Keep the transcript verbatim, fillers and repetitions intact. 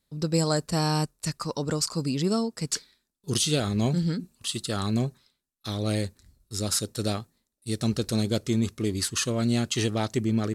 obdobie leta takou obrovskou výživou? Keď... Určite áno, uh-huh. určite áno, ale zase teda je tam tento negatívny vplyv vysušovania, čiže váty by mali